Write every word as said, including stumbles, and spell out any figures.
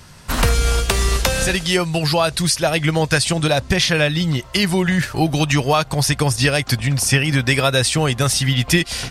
Salut Guillaume, bonjour à tous. La réglementation de la pêche à la ligne évolue au Grau du Roi, conséquence directe d'une série de dégradations et d'incivilités